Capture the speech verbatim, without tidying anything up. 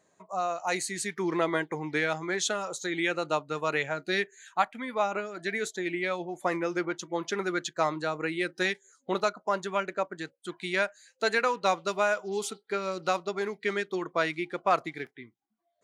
ICC tournament ਹੁੰਦੇ ਆ, ਹਮੇਸ਼ਾ ਆਸਟ੍ਰੇਲੀਆ ਦਾ ਦਬਦਬਾ ਰਿਹਾ ਤੇ ਅੱਠਵੀਂ ਵਾਰ ਜਿਹੜੀ ਆਸਟ੍ਰੇਲੀਆ ਉਹ ਫਾਈਨਲ ਦੇ ਵਿੱਚ ਪਹੁੰਚਣ ਦੇ ਵਿੱਚ ਕਾਮਯਾਬ ਰਹੀ ਹੈ ਤੇ ਹੁਣ ਤੱਕ ਪੰਜ ਵਰਲਡ ਕੱਪ ਜਿੱਤ ਚੁੱਕੀ ਹੈ। ਤਾਂ ਜਿਹੜਾ ਉਹ ਦਬਦਬਾ ਹੈ ਉਸ ਦਬਦਬੇ ਨੂੰ ਕਿਵੇਂ ਤੋੜ ਪਾਏਗੀ ਇੱਕ ਭਾਰਤੀ ਕ੍ਰਿਕਟ ਟੀਮ?